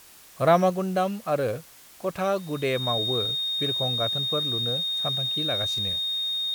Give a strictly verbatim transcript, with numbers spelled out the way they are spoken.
रामागुन्डाम आरो कठागुडेमावबो बिरखं गाथोनफोर लुनो सानथांखि लागासिनो।